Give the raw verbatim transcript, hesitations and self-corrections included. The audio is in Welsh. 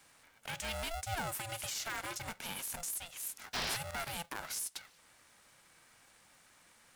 Rydw i'n mynd i ofyn iddi siarad am y peth yn syth, ond ddim ar e-bost.